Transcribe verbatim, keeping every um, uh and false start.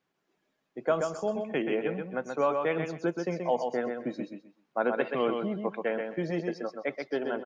Je kan stroom creëren met zowel kernsplitsing als kernfusie, maar de technologie voor kernfusie is nog experimenteel.